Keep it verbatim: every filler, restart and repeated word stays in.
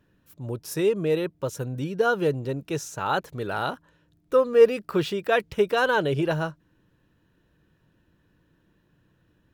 मुझसे मेरे पसंदीदा व्यंजन के साथ मिला तो मेरी खुशी का ठिकाना नहीं रहा।